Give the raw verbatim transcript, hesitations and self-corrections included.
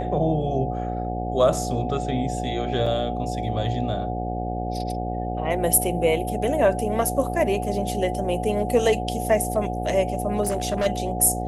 O, o assunto, assim, em si, eu já consigo imaginar. Ai, mas tem B L que é bem legal. Tem umas porcaria que a gente lê também. Tem um que eu leio que faz fam- é, que é famosinho, que chama Jinx.